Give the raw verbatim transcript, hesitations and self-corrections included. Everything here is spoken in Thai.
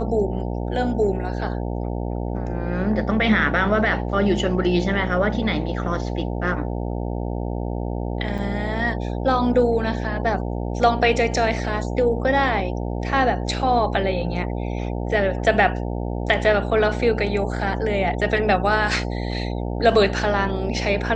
บูมเริ่มบูมแล้วค่ะอืมเดี๋ยวต้องไปหาบ้างว่าแบบพออยู่ชลบุรีใช่ไหมคะว่าที่ไหนมีครอสฟิตบ้างอ่าลองดูนะคะแบบลองไปจอยจอยคลาสดูก็ได้ถ้าแบบชอบอะไรอย่างเงี้ยจะจะแบบแต่จะแบบคนละฟิลกับโยคะเลยอ่ะจะเป็นแบบว่าระเบิดพลังใช้พ